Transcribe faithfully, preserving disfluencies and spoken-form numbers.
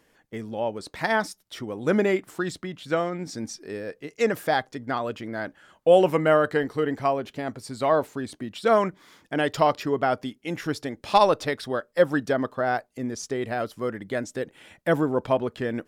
A law was passed to eliminate free speech zones, and in effect acknowledging that all of America, including college campuses, are a free speech zone. And I talked to you about the interesting politics where every Democrat in the state house voted against it. Every Republican